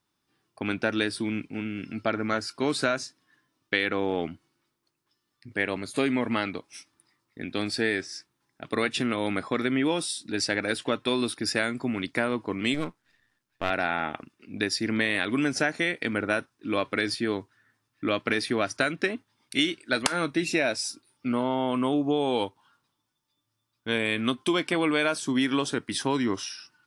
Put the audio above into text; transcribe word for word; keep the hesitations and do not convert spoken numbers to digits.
comentarles un, un, un par de más cosas, pero, pero me estoy mormando. Entonces, aprovechen lo mejor de mi voz. Les agradezco a todos los que se han comunicado conmigo para decirme algún mensaje. En verdad lo aprecio, lo aprecio bastante. Y las buenas noticias, no, no hubo, eh, no tuve que volver a subir los episodios.